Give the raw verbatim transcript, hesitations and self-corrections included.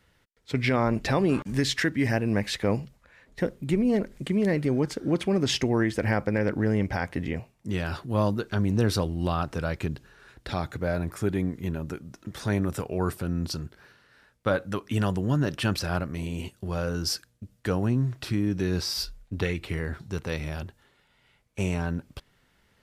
So, John, tell me this trip you had in Mexico. Tell, give me an give me an idea. What's what's one of the stories that happened there that really impacted you? Yeah, well, th- I mean, there's a lot that I could talk about, including you know the, the playing with the orphans, and but the you know the one that jumps out at me was going to this daycare that they had, and